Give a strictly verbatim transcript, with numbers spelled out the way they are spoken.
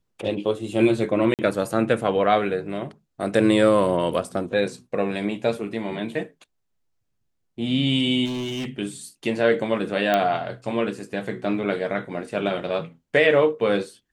en posiciones económicas bastante favorables, ¿no? Han tenido bastantes problemitas últimamente y pues quién sabe cómo les vaya, cómo les esté afectando la guerra comercial, la verdad. Pero pues